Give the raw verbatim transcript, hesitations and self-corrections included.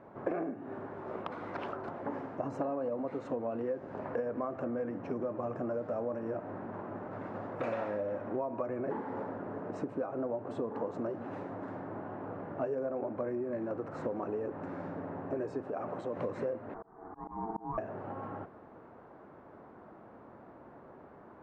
waxaan salaamayaa ummadda Soomaaliyeed ee maanta meel ay joogaan halka naga daawanaya ee waan barinay si fiican waan ku soo toosnay ayagana waan barinaynaa dadka Soomaaliyeed inay si fiican ku soo tooseen